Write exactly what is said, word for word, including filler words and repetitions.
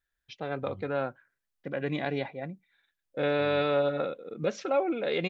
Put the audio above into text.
اشتغل بقى مم. وكده، تبقى الدنيا اريح يعني. مم. أه بس في الاول يعني